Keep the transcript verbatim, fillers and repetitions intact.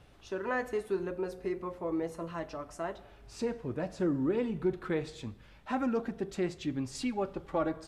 Shouldn't I test with litmus paper for methyl hydroxide? Seppo, that's a really good question. Have a look at the test tube and see what the product